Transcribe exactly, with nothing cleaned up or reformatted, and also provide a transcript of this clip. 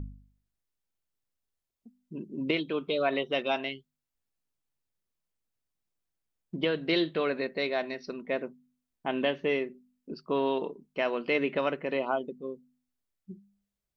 दिल टूटे वाले सा गाने, जो दिल तोड़ देते हैं गाने सुनकर, अंदर से उसको क्या बोलते हैं, रिकवर करे हार्ट को।